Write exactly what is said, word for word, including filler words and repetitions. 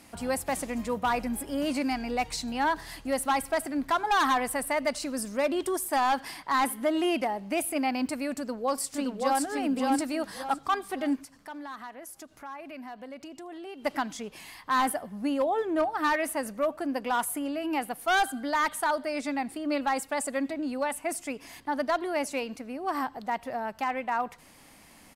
U S President Joe Biden's age in an election year. U S Vice President Kamala Harris has said that she was ready to serve as the leader. This in an interview to the Wall Street, the Wall Journal. Street in the Journal. interview, a confident Kamala Harris took pride in her ability to lead the country. As we all know, Harris has broken the glass ceiling as the first black, South Asian and female Vice President in U S history. Now, the W S J interview uh, that uh, carried out